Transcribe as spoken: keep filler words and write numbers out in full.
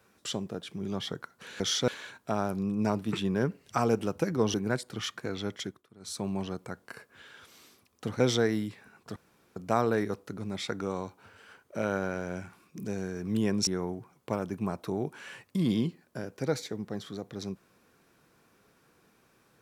sprzątać mój loszek na odwiedziny, ale dlatego, że grać troszkę rzeczy, które są może tak trochę lżej, trochę dalej od tego naszego e, e, mięsa paradygmatu. I e, teraz chciałbym Państwu zaprezentować